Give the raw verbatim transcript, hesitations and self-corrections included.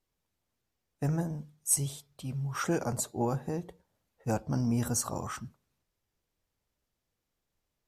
Wenn man sich die Muschel ans Ohr hält, hört man Meeresrauschen.